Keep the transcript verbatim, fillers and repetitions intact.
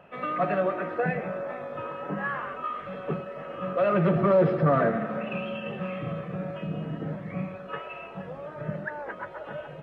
I don't know what to say. But that was the first time.